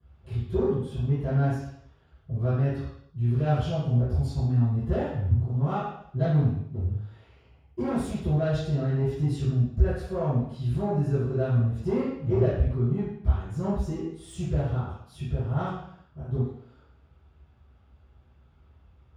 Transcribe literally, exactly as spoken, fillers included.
crypto, donc sur MetaMask, on va mettre du vrai argent qu'on va transformer en Ether, donc on aura la monnaie. Bon. Et ensuite, on va acheter un N F T sur une plateforme qui vend des œuvres d'art N F T, et la plus connue, par exemple, c'est Super Rare. Super Rare, voilà, donc